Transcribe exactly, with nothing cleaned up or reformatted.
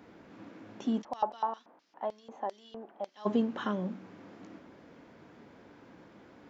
Tee Tua Ba, Aini Salim, and Alvin Pang.